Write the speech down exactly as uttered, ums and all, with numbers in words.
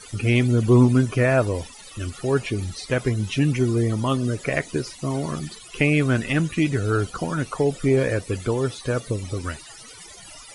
came the boom and cavil, and Fortune, stepping gingerly among the cactus thorns, came and emptied her cornucopia at the doorstep of the ring.